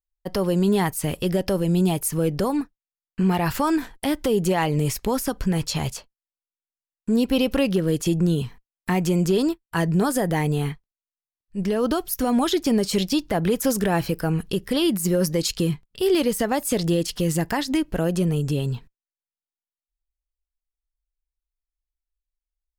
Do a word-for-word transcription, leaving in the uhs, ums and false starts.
готовы меняться и готовы менять свой дом, марафон — это идеальный способ начать. Не перепрыгивайте дни. Один день — одно задание. Для удобства можете начертить таблицу с графиком и клеить звездочки или рисовать сердечки за каждый пройденный день.